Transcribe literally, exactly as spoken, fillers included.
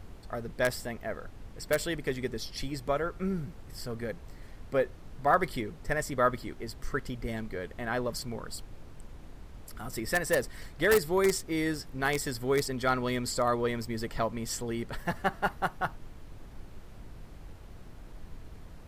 are the best thing ever, especially because you get this cheese butter. Mmm, it's so good. But barbecue, Tennessee barbecue, is pretty damn good, and I love s'mores. Let's see. Senate says, Gary's voice is nice. His voice and John Williams, Star Williams music helped me sleep.